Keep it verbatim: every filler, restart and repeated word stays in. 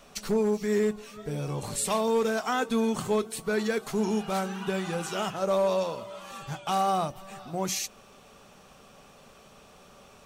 کوبید به رخسار عدو خطبه کوبنده زهرا. اب مشت